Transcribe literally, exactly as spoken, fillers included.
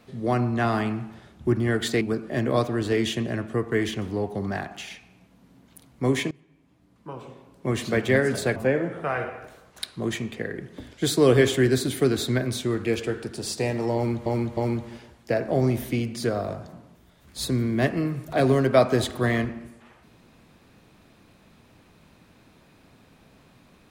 one nine with New York State with and authorization and appropriation of local match. Motion? Motion. Motion by Jared, second favor? Aye. Motion carried. Just a little history. This is for the Cement and Sewer District. It's a standalone home home that only feeds uh, Cementon. I learned about this grant